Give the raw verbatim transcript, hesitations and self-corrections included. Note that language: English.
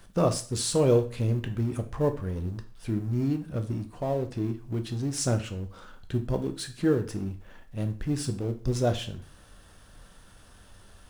Thus, the soil came to be appropriated through need of the equality which is essential to public security and peaceable possession.